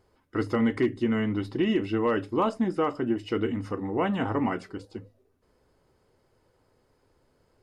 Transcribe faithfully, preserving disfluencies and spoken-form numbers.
Представники кіноіндустрії вживають власних заходів щодо інформування громадськості.